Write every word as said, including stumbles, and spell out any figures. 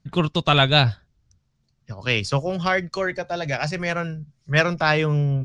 Kurto talaga. Okay, so kung hardcore ka talaga, kasi meron meron tayong